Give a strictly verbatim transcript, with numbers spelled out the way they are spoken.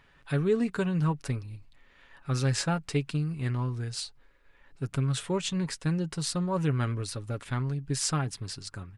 I really couldn't help thinking, as I sat taking in all this, that the misfortune extended to some other members of that family besides Missus Gummit.